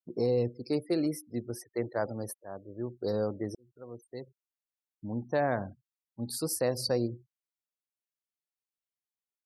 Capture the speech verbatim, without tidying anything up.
É, fiquei feliz de você ter entrado no mestrado, viu? É, eu desejo para você muita, muito sucesso aí.